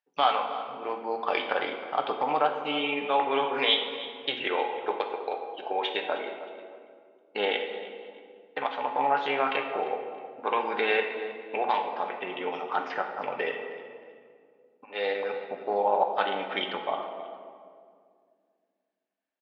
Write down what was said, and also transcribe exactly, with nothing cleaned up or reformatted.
まあ、あの、ブログを書いたり、あと友達のブログに記事をちょこちょこ寄稿してたりで、で、まあ、その友達が結構ブログでご飯を食べているような感じだったので、で、ここは分かりにくいとか、